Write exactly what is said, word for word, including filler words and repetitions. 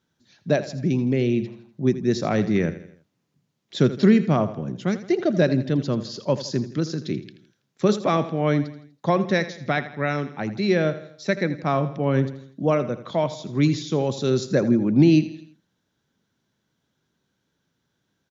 that's being made with this idea. So three PowerPoints, right? Think of that in terms of, of simplicity. First PowerPoint, context, background, idea. Second PowerPoint, what are the costs, resources that we would need?